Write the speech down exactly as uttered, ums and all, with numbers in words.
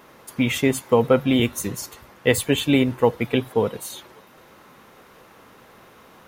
Species probably exist, especially in tropical forests.